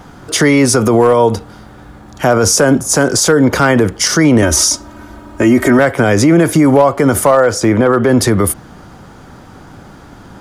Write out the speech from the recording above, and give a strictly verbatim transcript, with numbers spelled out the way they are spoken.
Trees of the world have a sen- sen- certain kind of treeness that you can recognize, even if you walk in the forest that you've never been to before.